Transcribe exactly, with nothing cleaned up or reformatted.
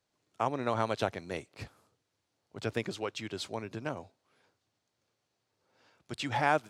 I want to know how much I can make, which I think is what Judas wanted to know. But you have